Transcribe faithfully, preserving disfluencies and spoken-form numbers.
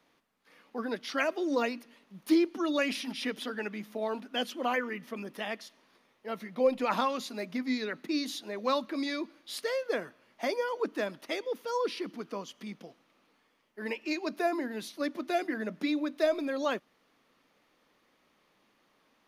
We're going to travel light. Deep relationships are going to be formed. That's what I read from the text. You know, if you're going to a house and they give you their peace and they welcome you, stay there. Hang out with them. Table fellowship with those people. You're going to eat with them. You're going to sleep with them. You're going to be with them in their life.